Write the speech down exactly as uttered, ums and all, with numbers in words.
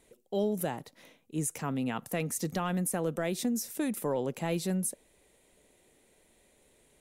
All that is coming up thanks to Diamond Celebrations, food for all occasions.